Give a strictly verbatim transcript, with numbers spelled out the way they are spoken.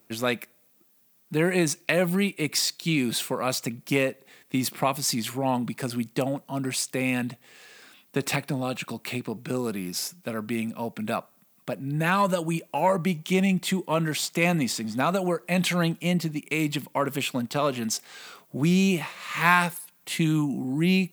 There's like, there is every excuse for us to get these prophecies wrong because we don't understand the technological capabilities that are being opened up. But now that we are beginning to understand these things, now that we're entering into the age of artificial intelligence, we have to